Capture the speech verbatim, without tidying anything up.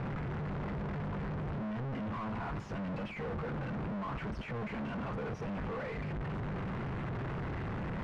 in hard hats and industrial equipment march with children and others in a parade.